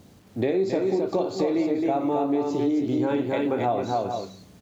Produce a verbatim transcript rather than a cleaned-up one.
There is a food court selling Kamameshi behind Edmund's house.